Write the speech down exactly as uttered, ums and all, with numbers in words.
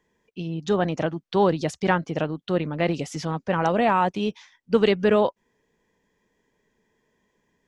i giovani traduttori, gli aspiranti traduttori magari che si sono appena laureati, dovrebbero